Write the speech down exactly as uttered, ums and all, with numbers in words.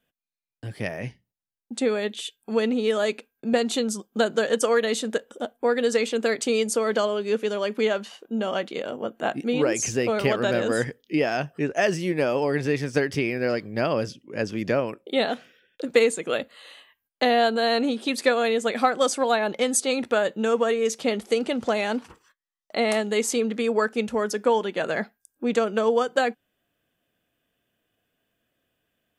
Okay. To which, when he, like, mentions that the, it's Organization th- Organization thirteen, Sora, Donald, and Goofy, they're like, we have no idea what that means. Right, because they can't remember. Yeah. As you know, Organization thirteen, they're like, no, as as we don't. Yeah, basically. And then he keeps going. He's like, Heartless rely on instinct, but nobodies can think and plan. And they seem to be working towards a goal together. We don't know what that